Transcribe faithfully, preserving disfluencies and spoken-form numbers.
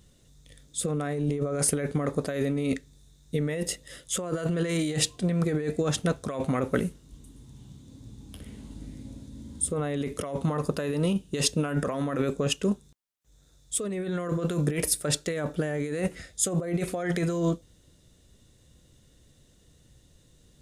So ನಾ ಇಲ್ಲಿ ಇವಾಗ ಸೆಲೆಕ್ಟ್ ಮಾಡ್ಕೋತಾ ಇದ್ದೀನಿ ಇಮೇಜ್. ಸೊ ಅದಾದಮೇಲೆ ಎಷ್ಟು ನಿಮಗೆ ಬೇಕು ಅಷ್ಟನ್ನ ಕ್ರಾಪ್ ಮಾಡ್ಕೊಳ್ಳಿ. ಸೊ ನಾನು ಇಲ್ಲಿ ಕ್ರಾಪ್ ಮಾಡ್ಕೋತಾ ಇದ್ದೀನಿ, ಎಷ್ಟು ನಾನು ಡ್ರಾ ಮಾಡಬೇಕು ಅಷ್ಟು. ಸೊ ನೀವಿಲ್ಲಿ ನೋಡ್ಬೋದು ಗ್ರಿಡ್ಸ್ ಫಸ್ಟೇ ಅಪ್ಲೈ ಆಗಿದೆ. ಸೊ ಬೈ ಡಿಫಾಲ್ಟ್ ಇದು